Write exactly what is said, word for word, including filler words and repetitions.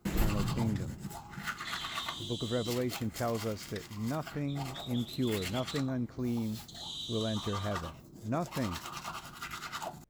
eternal kingdom. The book of Revelation tells us that nothing impure, nothing unclean will enter heaven. Nothing.